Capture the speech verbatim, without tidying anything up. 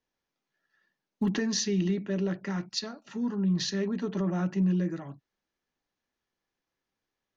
Utensili per la caccia furono in seguito trovati nelle grotte.